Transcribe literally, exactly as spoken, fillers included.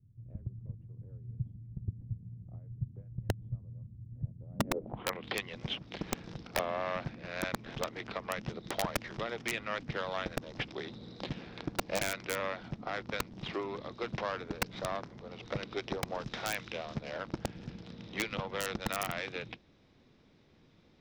agricultural areas. I've been in some of them, and I have some opinions. Uh, and let me come right to the point. You're going to be in North Carolina next week, and uh, I've been through a good part of the South. I'm going to spend a good deal more time down there. You know better than I that